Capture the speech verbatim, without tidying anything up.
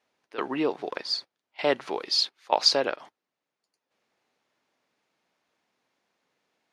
The real voice, head voice, falsetto.